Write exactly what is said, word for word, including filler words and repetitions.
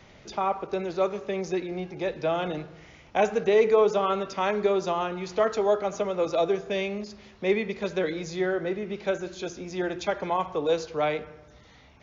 top, but then there's other things that you need to get done. And as the day goes on, the time goes on, you start to work on some of those other things, maybe because they're easier, maybe because it's just easier to check them off the list, right?